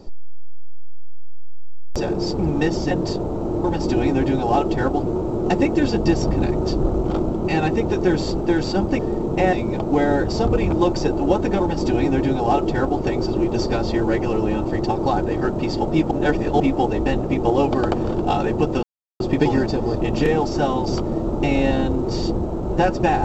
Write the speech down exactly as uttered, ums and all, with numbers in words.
sense. Missent government's doing, they're doing a lot of terrible. I think there's a disconnect, and I think that there's there's something where somebody looks at what the government's doing, and they're doing a lot of terrible things, as we discuss here regularly on Free Talk Live. They hurt peaceful people, they're the old people, they bend people over, uh, they put those people in jail cells, and that's bad.